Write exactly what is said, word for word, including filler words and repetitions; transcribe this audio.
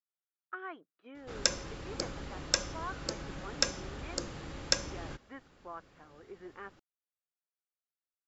I do. Is it a special clock like the one you needed? Yes, this clock tower is an